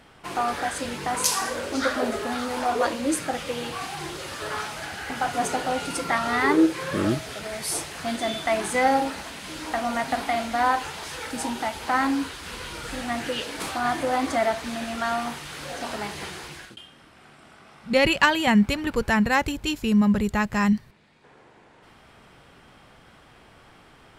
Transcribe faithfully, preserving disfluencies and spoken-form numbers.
Atau fasilitas untuk mendukung new normal ini seperti tempat wastafel cuci tangan, hmm. terus hand sanitizer, termometer tembak, disinfektan, nanti pengaturan jarak minimal satu meter. Dari Alian, Tim Liputan Ratih T V memberitakan.